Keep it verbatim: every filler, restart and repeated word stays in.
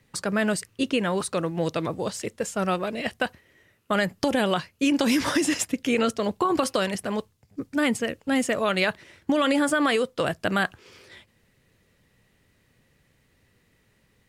Koska mä en olisi ikinä uskonut muutama vuosi sitten sanovani, että mä olen todella intohimoisesti kiinnostunut kompostoinnista, mutta näin se, näin se on. Ja mulla on ihan sama juttu, että mä